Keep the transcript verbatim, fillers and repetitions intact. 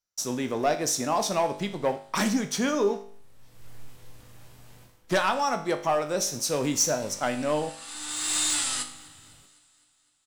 to leave a legacy. And all of a sudden all the people go, I do too. Yeah, I want to be a part of this. And so he says, I know